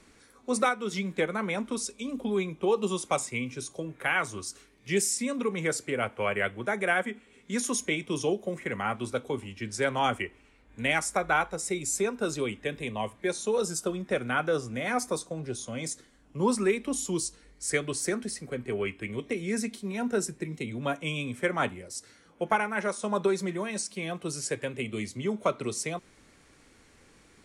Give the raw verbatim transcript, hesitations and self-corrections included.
Os dados de internamentos incluem todos os pacientes com casos de síndrome respiratória aguda grave e suspeitos ou confirmados da covid dezenove. Nesta data, seiscentas e oitenta e nove pessoas estão internadas nestas condições nos leitos SUS, sendo cento e cinquenta e oito em U T Is e quinhentas e trinta e uma em enfermarias. O Paraná já soma dois milhões quinhentos e setenta e dois mil quatrocentos